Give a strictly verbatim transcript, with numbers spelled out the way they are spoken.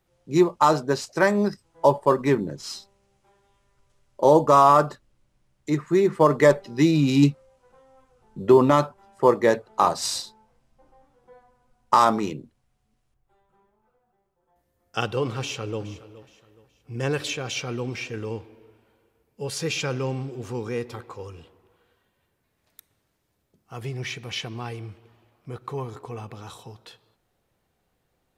give us the strength of forgiveness. O God, if we forget Thee, do not forget us. Amen. אדון השלום, מלך שהשלום שלו, עושה שלום ובורא את הכל. אבינו שבשמיים, מקור כל הברכות.